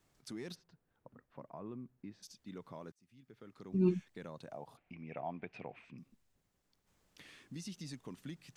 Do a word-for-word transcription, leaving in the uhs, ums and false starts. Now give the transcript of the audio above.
Zuerst, aber vor allem ist die lokale Zivilbevölkerung mhm. gerade auch im Iran betroffen. Wie sich dieser Konflikt